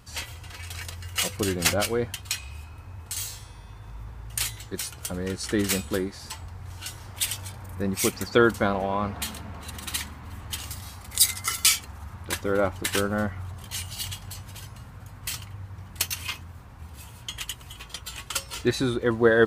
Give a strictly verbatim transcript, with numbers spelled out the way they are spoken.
I'll put it in that way. It's, I mean, it stays in place. Then you put the third panel on, the third afterburner. This is where